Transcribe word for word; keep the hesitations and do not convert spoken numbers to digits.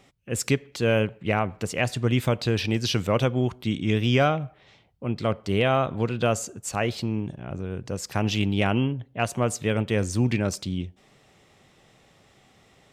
Es gibt äh, ja das erste überlieferte chinesische Wörterbuch, die Iria, und laut der wurde das Zeichen, also das Kanji Nian, erstmals während der Zhou-Dynastie